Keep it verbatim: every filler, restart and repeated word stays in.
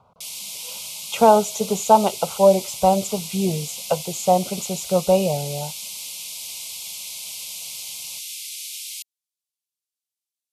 Trails to the summit afford expansive views of the San Francisco Bay Area.